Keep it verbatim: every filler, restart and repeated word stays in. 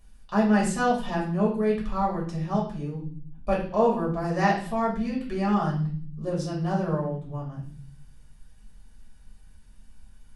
I myself have no great power to help you, but over by that far butte beyond lives another old woman."